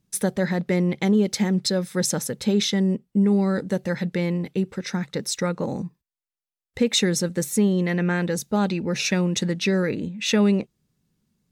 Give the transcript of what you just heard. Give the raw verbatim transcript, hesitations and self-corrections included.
that there had been any attempt of resuscitation, nor that there had been a protracted struggle. Pictures of the scene and Amanda's body were shown to the jury, showing